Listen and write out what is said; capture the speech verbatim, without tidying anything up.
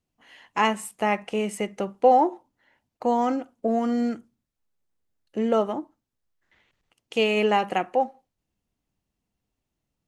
hasta que se topó con un lodo que la atrapó.